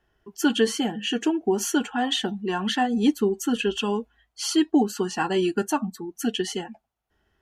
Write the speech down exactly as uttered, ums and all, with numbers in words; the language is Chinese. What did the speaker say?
自治县是中国四川省凉山彝族自治州西部所辖的一个藏族自治县。